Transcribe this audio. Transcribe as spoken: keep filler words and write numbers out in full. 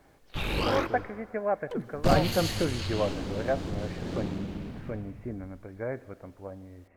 Ну, так витиевато ты сказал. Они там все витиевато говорят, но вообще Sony, Sony сильно напрягает в этом плане.